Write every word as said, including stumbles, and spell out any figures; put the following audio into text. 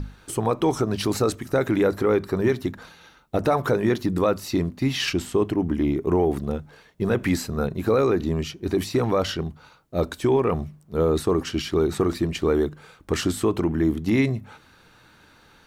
Суматоха, начался спектакль, я открываю конвертик, а там в конверте двадцать семь тысяч шестьсот рублей ровно. И написано: Николай Владимирович, это всем вашим актерам, сорок шесть человек, сорок семь человек, по шестьсот рублей в день.